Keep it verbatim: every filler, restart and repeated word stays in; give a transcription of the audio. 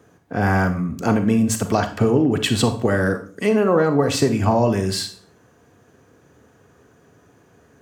Um, and it means the Blackpool, which was up where, in and around where City Hall is.